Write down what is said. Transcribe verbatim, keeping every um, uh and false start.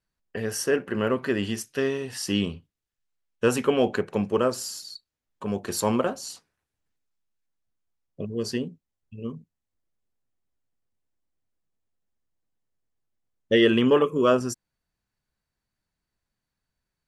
Es el primero que dijiste, sí. Es así como que con puras, como que sombras, algo así, ¿no? ¿Y el Limbo lo jugabas?